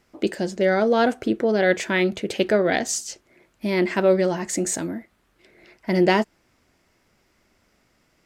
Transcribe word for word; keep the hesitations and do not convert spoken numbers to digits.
because there are a lot of people that are trying to take a rest and have a relaxing summer. And in that